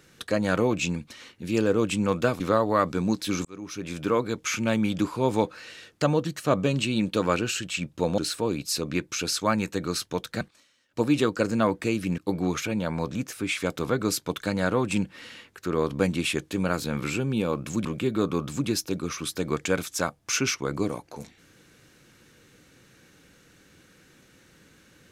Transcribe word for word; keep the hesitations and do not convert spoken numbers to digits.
spotkania rodzin. Wiele rodzin oddawało, aby móc już wyruszyć w drogę, przynajmniej duchowo. Ta modlitwa będzie im towarzyszyć i pomoże przyswoić sobie przesłanie tego spotkania, powiedział kardynał Kevin ogłoszenia modlitwy Światowego Spotkania Rodzin, które odbędzie się tym razem w Rzymie od dwudziestego drugiego do dwudziestego szóstego czerwca przyszłego roku.